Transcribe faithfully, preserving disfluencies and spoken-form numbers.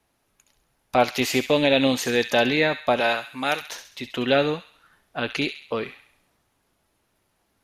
Participó en el anuncio de Thalía para Mart titulado "Aquí Hoy".